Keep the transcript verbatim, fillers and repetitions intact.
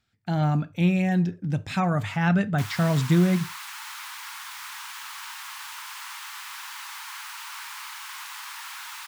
um, and The Power of Habit by Charles Duhigg.